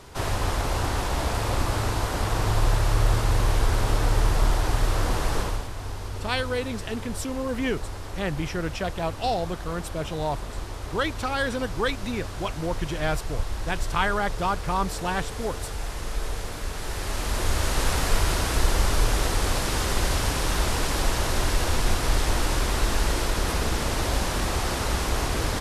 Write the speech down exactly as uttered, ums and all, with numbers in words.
Tire ratings and consumer reviews. And be sure to check out all the current special offers. Great tires and a great deal. What more could you ask for? That's Tire Rack dot com slash sports.